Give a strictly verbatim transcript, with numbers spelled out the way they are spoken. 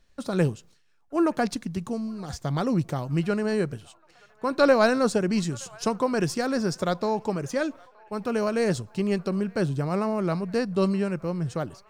No está lejos. Un local chiquitico, hasta mal ubicado, millón y medio de pesos. ¿Cuánto le valen los servicios? ¿Son comerciales, estrato comercial? ¿Cuánto le vale eso? quinientos mil pesos. Ya hablamos, hablamos de dos millones de pesos mensuales.